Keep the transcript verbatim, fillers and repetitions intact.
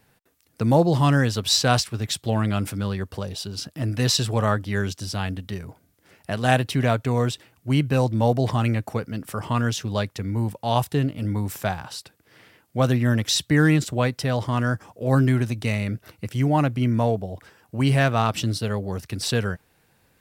The mobile hunter is obsessed with exploring unfamiliar places, and this is what our gear is designed to do. At Latitude Outdoors, we build mobile hunting equipment for hunters who like to move often and move fast. Whether you're an experienced whitetail hunter or new to the game, if you want to be mobile, we have options that are worth considering.